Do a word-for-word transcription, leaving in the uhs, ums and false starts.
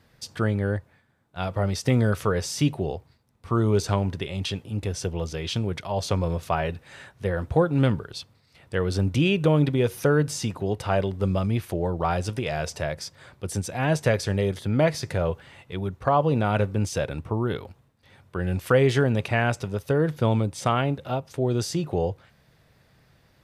Stringer, uh, pardon me, Stinger for a sequel. Peru is home to the ancient Inca civilization, which also mummified their important members. There was indeed going to be a third sequel titled The Mummy four, Rise of the Aztecs, but since Aztecs are native to Mexico, it would probably not have been set in Peru. Brendan Fraser and the cast of the third film had signed up for the sequel,